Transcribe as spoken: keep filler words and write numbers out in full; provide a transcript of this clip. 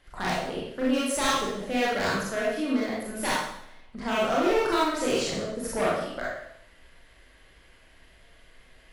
quietly, for he had stopped at the fairgrounds for a few minutes himself, and held a little conversation with the scorekeeper.